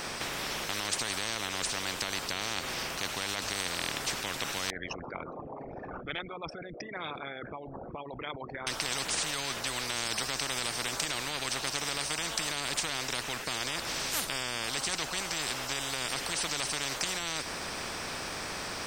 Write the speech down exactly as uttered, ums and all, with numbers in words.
la nostra idea, la nostra mentalità, che è quella che ci porta poi ai risultati. Venendo alla Fiorentina, eh, Paolo, Paolo Bravo, che è anche lo zio di un giocatore della Fiorentina, un nuovo giocatore della Fiorentina, e cioè Andrea Colpani, eh, le chiedo quindi dell'acquisto della Fiorentina